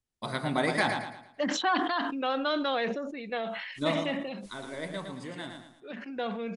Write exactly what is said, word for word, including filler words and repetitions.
¿Ojas con pareja? No, no, no, eso sí, no. No, al revés no funciona. No